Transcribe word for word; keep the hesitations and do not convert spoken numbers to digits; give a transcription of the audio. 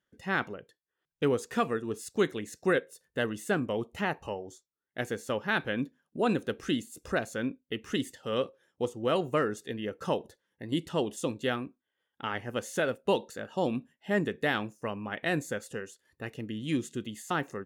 tablet. It was covered with squiggly scripts that resembled tadpoles. As it so happened, one of the priests present, a priest He, was well versed in the occult, and he told Song Jiang, "I have a set of books at home handed down from my ancestors that can be used to decipher